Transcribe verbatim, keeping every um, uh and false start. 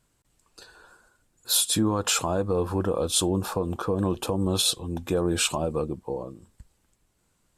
Stuart Schreiber wurde als Sohn von Colonel Thomas und Geri Schreiber geboren.